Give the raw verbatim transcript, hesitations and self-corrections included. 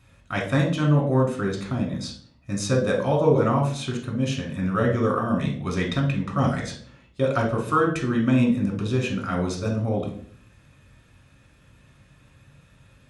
I thanked General Ord for his kindness, and said that although an officer's commission in the regular Army was a tempting prize, yet I preferred to remain in the position I was then holding.